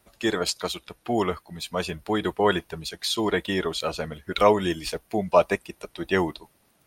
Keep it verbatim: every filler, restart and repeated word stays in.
Kirvest kasutab puulõhkumismasin puidu poolitamiseks suure kiiruse asemel hüdraulilise pumba tekitatud jõudu.